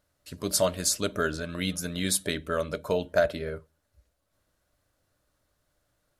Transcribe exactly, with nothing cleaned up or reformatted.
He puts on his slippers and reads the newspaper on the cold patio.